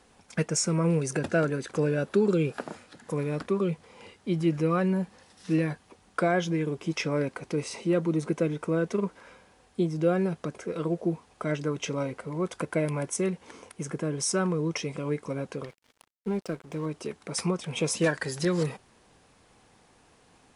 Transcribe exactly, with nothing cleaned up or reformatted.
это самому изготавливать клавиатуры, клавиатуры индивидуально для каждой руки человека. То есть я буду изготавливать клавиатуру индивидуально под руку каждого человека. Вот какая моя цель — изготавливать самые лучшие игровые клавиатуры. Ну и так, давайте посмотрим. Сейчас ярко сделаю.